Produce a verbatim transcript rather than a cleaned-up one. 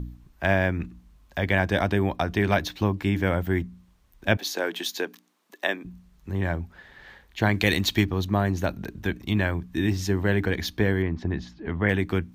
Um, again, I do, I do, I do like to plug Evo every episode just to, um, you know, try and get into people's minds that, that you know, this is a really good experience and it's a really good